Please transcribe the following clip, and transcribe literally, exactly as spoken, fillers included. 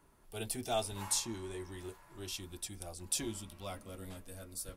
But in two thousand two, they re reissued the two thousand twos with the black lettering like they had in the seventies.